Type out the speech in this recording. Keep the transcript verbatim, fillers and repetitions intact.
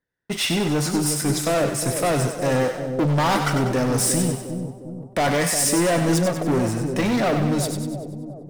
objetivo, as coisas que você faz, você faz é, o macro dela assim parece ser a mesma coisa. Tem algumas